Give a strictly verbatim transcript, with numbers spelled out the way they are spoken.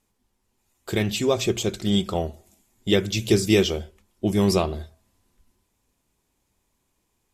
"Kręciła się przed kliniką, jak dzikie zwierzę, uwiązane."